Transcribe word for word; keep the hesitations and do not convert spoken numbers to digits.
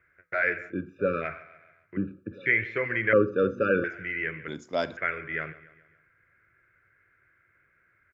guys. It's uh, we've exchanged so many notes outside of this medium, but it's glad to finally be on.